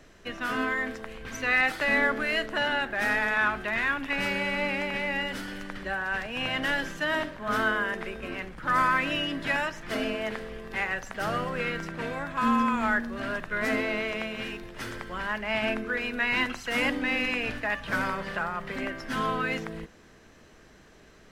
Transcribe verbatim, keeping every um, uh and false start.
His arms sat there with a bowed down head. The innocent one began crying just then, as though its poor heart would break. One angry man said, "Make that child stop its noise."